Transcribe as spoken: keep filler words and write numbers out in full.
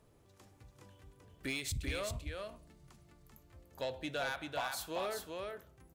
Paste, paste here, here. Copy the, Copy the password. password